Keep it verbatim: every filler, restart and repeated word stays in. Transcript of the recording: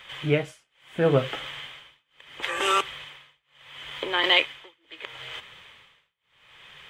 Yes, Philip. nine eight.